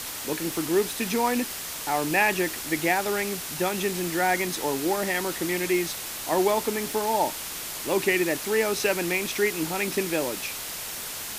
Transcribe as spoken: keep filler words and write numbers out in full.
Looking for groups to join? Our Magic, the Gathering, Dungeons and Dragons, or Warhammer communities are welcoming for all. Located at three oh seven Main Street in Huntington Village.